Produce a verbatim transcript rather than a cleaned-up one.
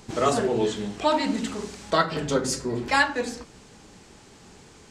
Расположені. По відлічку. Так, по джекску. Кемперську.